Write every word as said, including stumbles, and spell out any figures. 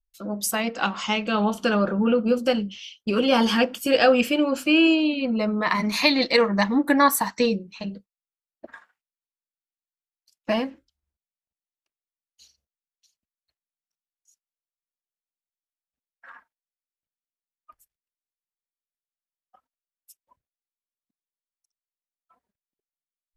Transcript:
ويب سايت او حاجه وافضل اوريهوله، بيفضل يقول لي على حاجات كتير قوي، فين وفين لما هنحل الايرور ده، ممكن نقعد ساعتين نحله. فاهم؟